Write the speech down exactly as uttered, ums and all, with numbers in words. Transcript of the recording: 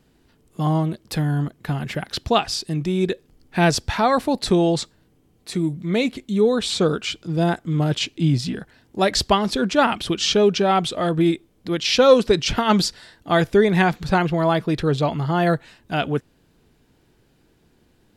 long-term contracts. Plus, Indeed has powerful tools to make your search that much easier, like sponsored jobs, which show jobs are be which shows that jobs are three and a half times more likely to result in a hire uh, with